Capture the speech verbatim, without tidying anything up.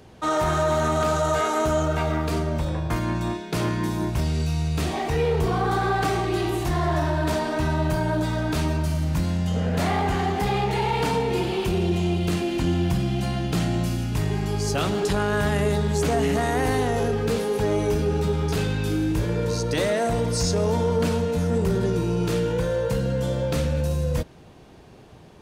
Sometimes the hand of fate is dealt so